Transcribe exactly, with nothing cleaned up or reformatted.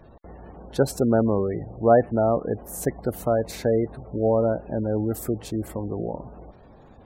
Just a memory. Right now it signified shade, water, and a refugee from the war.